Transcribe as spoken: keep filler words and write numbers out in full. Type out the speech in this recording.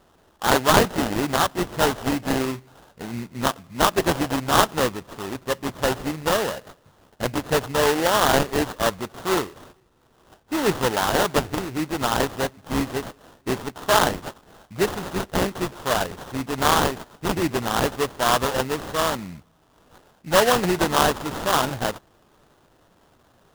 I write to you not because we do not, not because we do not know the truth, but because we know it, and because no lie is of the truth. He is the liar, but he, he denies that Jesus is the Christ. This is the Antichrist. He denies he, he denies the Father and the Son. No one who denies the Son has